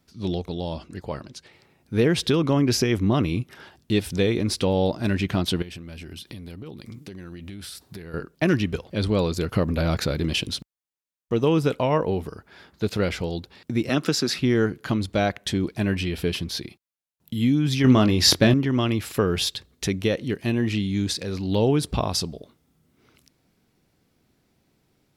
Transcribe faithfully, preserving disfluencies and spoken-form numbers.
the local law requirements. They're still going to save money if they install energy conservation measures in their building. They're going to reduce their energy bill as well as their carbon dioxide emissions. For those that are over the threshold, the emphasis here comes back to energy efficiency. Use your money, spend your money first to get your energy use as low as possible.